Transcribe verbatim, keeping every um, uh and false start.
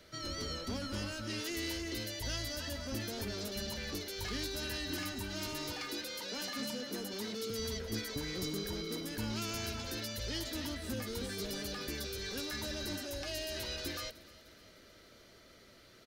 Volver a ti, nada te faltará. Mi cariño está tanto cerca de ti. Los ojos tu mirar y todo se besa.